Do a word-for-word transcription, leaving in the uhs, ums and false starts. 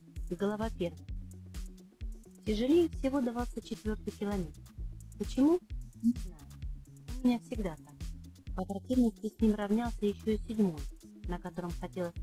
Глава первая. Тяжелее всего давался четвертый километр. Почему? Не знаю. У меня всегда так. По противности с ним равнялся еще и седьмой, на котором хотелось